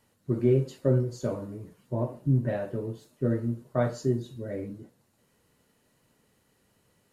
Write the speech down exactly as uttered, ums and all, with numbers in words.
Brigades from this army fought in battles during Price's reign.